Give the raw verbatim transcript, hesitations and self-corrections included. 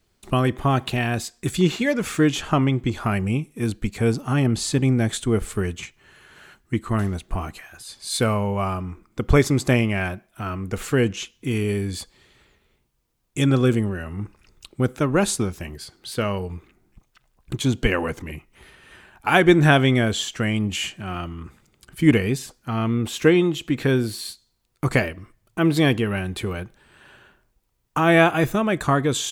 Smiley Podcast. If you hear the fridge humming behind me, is because I am sitting next to a fridge recording this podcast. So um, the place I'm staying at, um, the fridge is in the living room with the rest of the things. So just bear with me. I've been having a strange um, few days. Um, strange because, okay, I'm just going to get right into it. I uh, I thought my car got